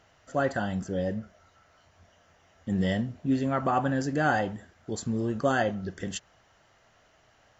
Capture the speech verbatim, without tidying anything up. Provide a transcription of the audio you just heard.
fly tying thread, and then, using our bobbin as a guide, we'll smoothly glide the pinched